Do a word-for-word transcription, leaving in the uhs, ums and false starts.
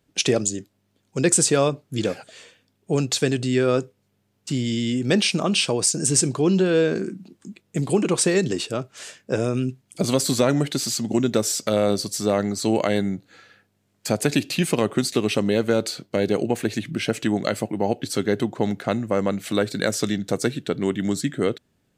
sterben sie. Und nächstes Jahr wieder. Und wenn du dir die Menschen anschaust, dann ist es im Grunde, im Grunde doch sehr ähnlich. Ja? Ähm, also was du sagen möchtest, ist im Grunde, dass äh, sozusagen so ein tatsächlich tieferer künstlerischer Mehrwert bei der oberflächlichen Beschäftigung einfach überhaupt nicht zur Geltung kommen kann, weil man vielleicht in erster Linie tatsächlich dann nur die Musik hört.